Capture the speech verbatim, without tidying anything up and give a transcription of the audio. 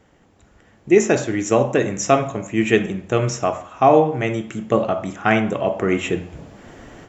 This has resulted in some confusion in terms of how many people are behind the operation.